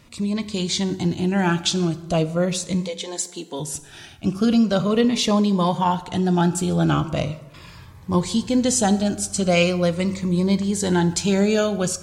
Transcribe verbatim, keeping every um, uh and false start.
communication, and interaction with diverse Indigenous peoples, including the Haudenosaunee Mohawk and the Munsee Lenape. Mohican descendants today live in communities in Ontario, Wisconsin,